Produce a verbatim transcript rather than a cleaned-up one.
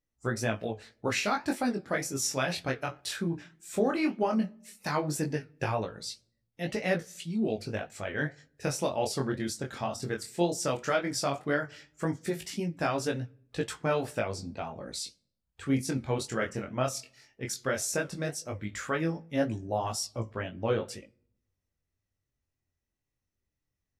For example, we're shocked to find the prices slashed by up to forty-one thousand dollars. And to add fuel to that fire, Tesla also reduced the cost of its full self-driving software from fifteen thousand dollars to twelve thousand dollars. Tweets and posts directed at Musk express sentiments of betrayal and loss of brand loyalty.